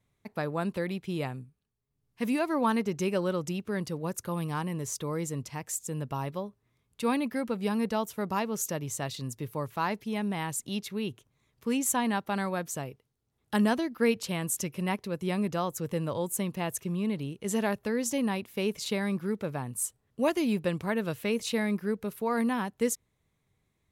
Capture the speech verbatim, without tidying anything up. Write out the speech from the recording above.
by one thirty p.m. Have you ever wanted to dig a little deeper into what's going on in the stories and texts in the Bible? Join a group of young adults for Bible study sessions before five p.m. Mass each week. Please sign up on our website. Another great chance to connect with young adults within the Old Saint Pat's community is at our Thursday night faith sharing group events. Whether you've been part of a faith sharing group before or not, this